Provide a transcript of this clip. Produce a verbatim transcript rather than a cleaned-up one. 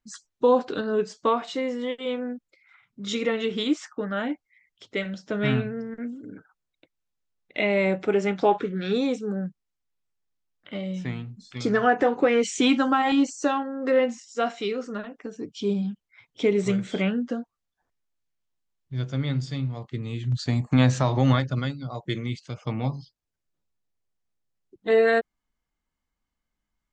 esporto, no esportes de, de grande risco, né? Que temos também, Hum, é, por exemplo, alpinismo, sim, que sim, não é tão conhecido, mas são grandes desafios, né? Que, que, que eles pois. enfrentam. Exatamente, sim, o alpinismo, sim. Conhece algum aí também, alpinista famoso?